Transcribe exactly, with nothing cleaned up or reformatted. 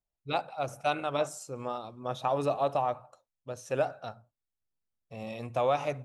لا استنى بس، ما مش عاوز اقطعك، بس لا. آه، انت واحد